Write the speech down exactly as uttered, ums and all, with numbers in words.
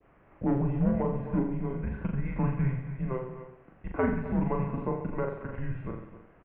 Well, when you want money still, you know, this could easily be, you know, you take this sort of money for something mass produced.